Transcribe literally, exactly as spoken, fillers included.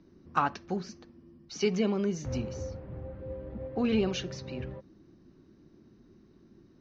Ад пуст, все демоны здесь. Уильям Шекспир.